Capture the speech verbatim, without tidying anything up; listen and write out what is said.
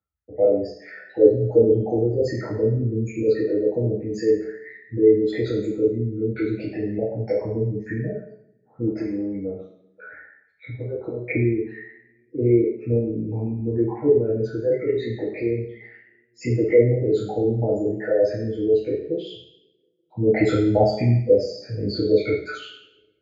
país. Todas son cosas, son cosas así como minúsculas que pasa con un pincel de esos que son súper diminutos y que tienen la punta como muy fina. Y tú dices, uy, no. O sea, como que eh, no, no, no lo digo por nada en especial, pero siento que siento que las mujeres son como más delicadas en esos aspectos, como que son más finitas en esos aspectos.